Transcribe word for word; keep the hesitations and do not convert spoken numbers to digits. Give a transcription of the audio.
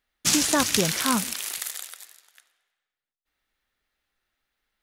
G S O P 点 com